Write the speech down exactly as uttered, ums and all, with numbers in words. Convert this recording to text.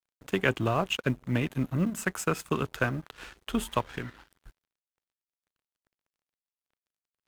at large and made an unsuccessful attempt to stop him.